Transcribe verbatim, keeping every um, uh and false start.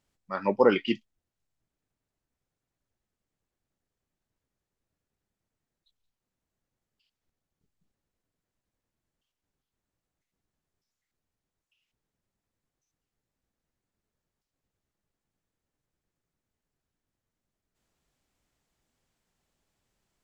más no por el equipo.